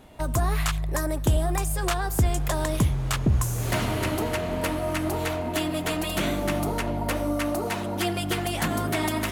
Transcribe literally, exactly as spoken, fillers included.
나는 깨어날 수 없을걸.